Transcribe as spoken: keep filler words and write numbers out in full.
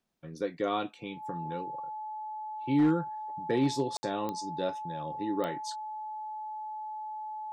that God came from no one. Here, Basil sounds the death knell. He writes,